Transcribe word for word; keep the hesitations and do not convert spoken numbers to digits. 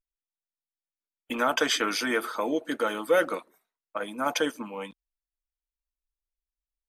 Inaczej się żyje w chałupie gajowego, a inaczej w młynie.